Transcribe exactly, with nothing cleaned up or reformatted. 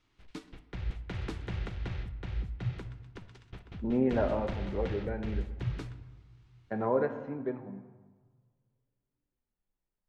نيلة، اه كان بيقعد يقول لها نيلة. كان هو ده السين بينهم.